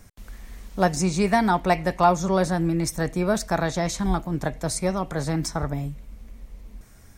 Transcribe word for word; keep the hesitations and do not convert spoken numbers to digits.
l'exigida en el plec de clàusules administratives que regeixen la contractació del present servei.